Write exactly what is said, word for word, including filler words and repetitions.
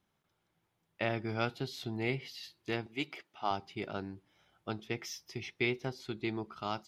Er gehörte zunächst der Whig Party an und wechselte später zur Democratic